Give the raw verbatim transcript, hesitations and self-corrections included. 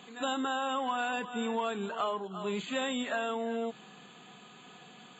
السماوات والأرض شيئا